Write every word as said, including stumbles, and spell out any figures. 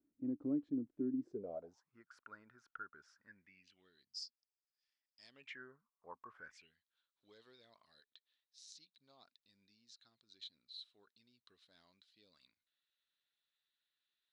In a collection of thirty sonatas, he explained his purpose in these words: Amateur or professor, whoever thou art, seek not in these compositions for any profound feeling.